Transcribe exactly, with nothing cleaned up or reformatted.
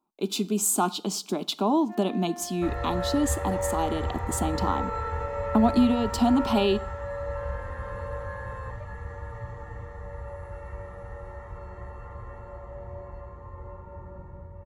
It should be such a stretch goal that it makes you anxious and excited at the same time. I want you to turn the page.